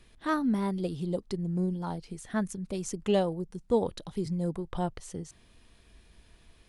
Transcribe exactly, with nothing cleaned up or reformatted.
How manly he looked in the moonlight, his handsome face aglow with the thought of his noble purposes.